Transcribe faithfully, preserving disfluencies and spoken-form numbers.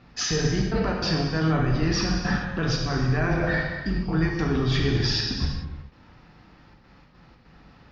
servía para asegurar la belleza, personalidad impolenta de los fieles.